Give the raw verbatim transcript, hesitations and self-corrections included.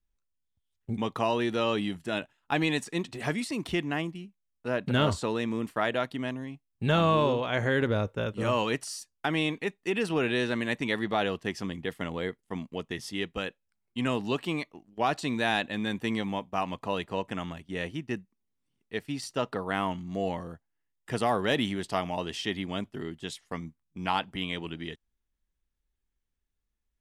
Macaulay, though, you've done. I mean, it's. In, have you seen Kid ninety? That no. uh, Soleil Moon Frye documentary? No, I heard about that, though. Yo, it's. I mean, it it is what it is. I mean, I think everybody will take something different away from what they see it, but you know, looking, watching that, and then thinking about Macaulay Culkin, I'm like, yeah, he did. If he stuck around more, because already he was talking about all the shit he went through just from not being able to be a